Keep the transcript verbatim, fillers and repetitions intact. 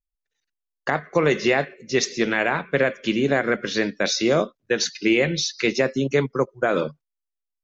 Cap col·legiat gestionarà per adquirir la representació dels clients que ja tinguen procurador.